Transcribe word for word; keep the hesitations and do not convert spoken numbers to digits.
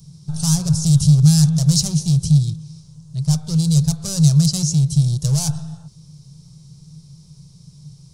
คล้ายกับ ซี ที มากแต่ไม่ใช่ ซี ที นะครับตัว Linear Coupler เนี่ยไม่ใช่ ซี ที แต่ว่า